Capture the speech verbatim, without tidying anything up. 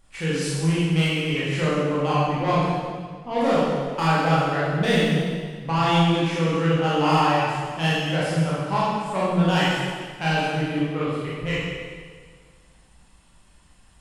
'cause we may be assured it will not be wanted, although I rather recommend buying the children alive and dressing them hot from the knife, as we do roast pig.